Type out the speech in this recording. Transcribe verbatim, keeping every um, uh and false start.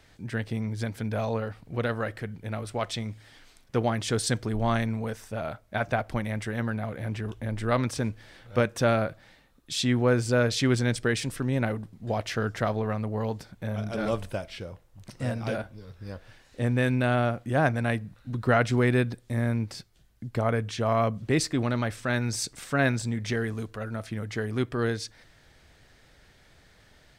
drinking Zinfandel or whatever I could. And I was watching the wine show Simply Wine with, uh, at that point, Andrew Immer, now Andrew, Andrew Robinson. Right. But uh, she was uh, she was an inspiration for me, and I would watch her travel around the world. And I, I uh, loved that show. And I, uh, yeah. And then, uh, yeah, and then I graduated and got a job. Basically, one of my friends' friends knew Jerry Looper. I don't know if you know who Jerry Looper is.